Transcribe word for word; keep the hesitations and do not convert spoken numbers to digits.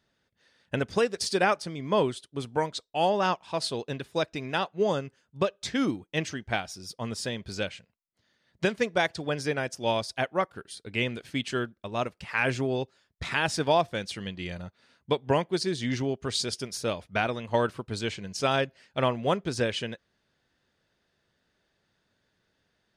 And the play that stood out to me most was Brunk's all-out hustle in deflecting not one, but two entry passes on the same possession. Then think back to Wednesday night's loss at Rutgers, a game that featured a lot of casual, passive offense from Indiana, but Brunk was his usual persistent self, battling hard for position inside, and on one possession,